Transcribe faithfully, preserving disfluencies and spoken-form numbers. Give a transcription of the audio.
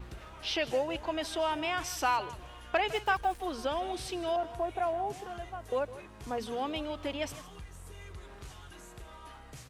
chegou e começou a ameaçá-lo. Para evitar confusão, o senhor foi para outro elevador, mas o homem o teria